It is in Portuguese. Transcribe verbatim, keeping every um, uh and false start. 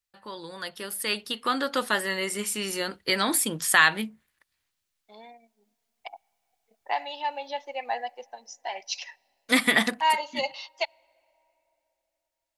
coluna que eu sei que quando eu tô fazendo exercício eu eu não sinto, sabe? Hum, pra mim, realmente já seria mais na questão de estética. Ai, você